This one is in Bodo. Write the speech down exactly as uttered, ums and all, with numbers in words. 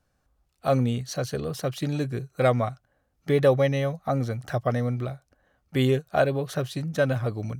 आंनि सासेल' साबसिन लोगो रामआ बे दावबायनायाव आंजों थाफानायमोनब्ला बेयो आरोबाव साबसिन जानो हागौमोन।